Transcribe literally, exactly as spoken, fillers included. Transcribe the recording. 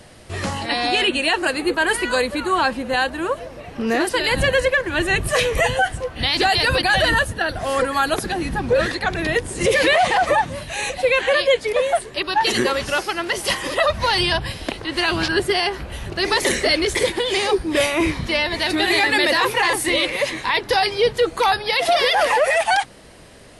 Πήγαινε η κυρία Αφροδίτη πάνω στην κορυφή του αμφιθεάτρου. Ναι. Όσο λέει έτσι, έτσι έκανε μας έτσι. Και αντί μου κάτω ένας ήταν ο Ρουμανός ο καθηγητής θα μου πέρω και έκανε έτσι. Και κατέρα διαχειρίζει. Είπα πιένει το μικρόφωνο μες στο λεωφορείο και τραγουδούσε. Το είπα στο τένις του Λίου. Και μετά έκανε μετάφραση. I told you to comb your hair.